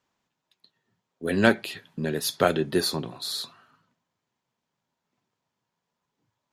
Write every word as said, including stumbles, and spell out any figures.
Wenlock ne laisse pas de descendance.